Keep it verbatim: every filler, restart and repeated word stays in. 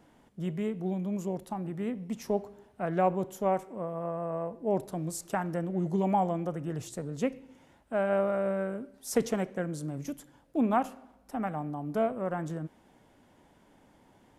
gibi, bulunduğumuz ortam gibi birçok e, laboratuvar e, ortamımız, kendilerini uygulama alanında da geliştirebilecek e, seçeneklerimiz mevcut. Bunlar temel anlamda öğrencilerin